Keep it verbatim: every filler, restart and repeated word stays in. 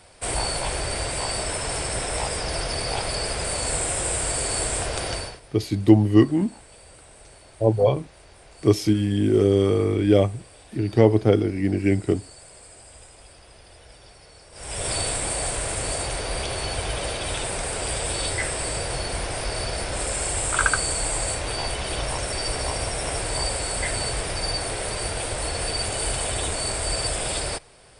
Dass sie dumm wirken, aber dass sie äh, ja ihre Körperteile regenerieren können.